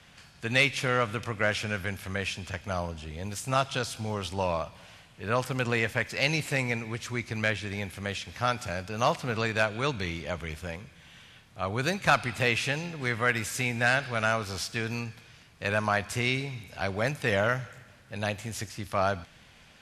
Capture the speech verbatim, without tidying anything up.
the nature of the progression of information technology. And it's not just Moore's law. It ultimately affects anything in which we can measure the information content, and ultimately that will be everything. Uh, within computation, we've already seen that. When I was a student at M I T, I went there in nineteen sixty-five